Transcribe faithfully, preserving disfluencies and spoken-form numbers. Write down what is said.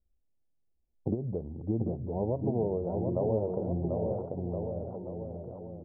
جدا جدا. هو برضه يعني اللي هو كان اللي هو كان اللي هو